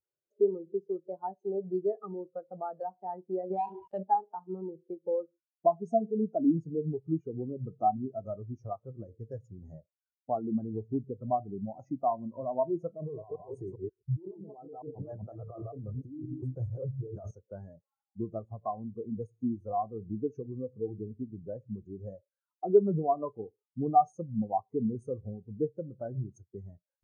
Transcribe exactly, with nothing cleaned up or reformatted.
की मुल्की सूरत हाल में दीगर अमूर पर तबादला ख्याल किया गया। सरदार ताहिर महमूद की रिपोर्ट। पाकिस्तान के लिए तालीम समेत मुख्तलिफ शोबों में बरतानवी अदारों की शराकत लायक तहसीन है। पार्लिमानी वफूद के तबादले, मुआशी ताउन और अवामी सतह से मुस्तहब किया जा सकता है। दो तरफा ताउन को इंडस्ट्री, ज़राअत और दीगर शोबों में फ़रोग़ देने की गुंजाइश मौजूद है। अगर नौजवानों को मुनासिब मौक़े मैसर हों तो बेहतर नताइज मिल सकते हैं।